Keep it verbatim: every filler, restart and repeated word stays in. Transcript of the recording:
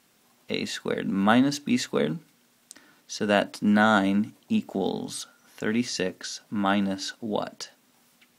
a squared minus b squared. So that's nine equals thirty-six minus what?